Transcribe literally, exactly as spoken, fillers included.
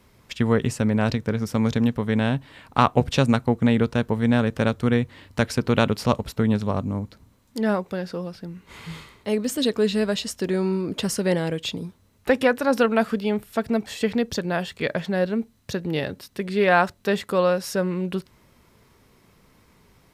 navštěvuje i semináře, které jsou samozřejmě povinné a občas nakoukne i do té povinné literatury, tak se to dá docela obstojně zvládnout. Já úplně souhlasím. A jak byste řekli, že je vaše studium časově náročný? Tak já teda zrovna chodím fakt na všechny přednášky, až na jeden předmět, takže já v té škole jsem do